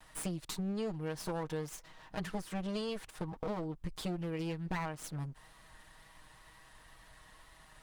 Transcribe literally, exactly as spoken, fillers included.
received numerous orders and was relieved from all pecuniary embarrassment.